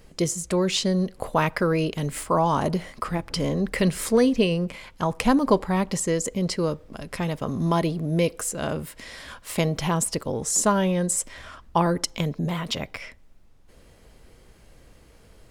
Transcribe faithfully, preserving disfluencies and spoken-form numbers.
Distortion, quackery, and fraud crept in, conflating alchemical practices into a, a kind of a muddy mix of fantastical science, art, and magic.